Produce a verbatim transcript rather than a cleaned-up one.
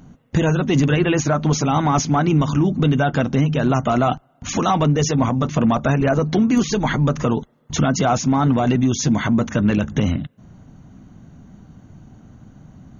फिर हजरत जिब्राईल अलैहिस्सलाम आसमानी मखलूक में निदा करते हैं कि अल्लाह ताला फलां बंदे से मोहब्बत फरमाता है, लिहाजा तुम भी उससे मोहब्बत करो। चुनांचे आसमान वाले भी उससे मोहब्बत करने लगते हैं।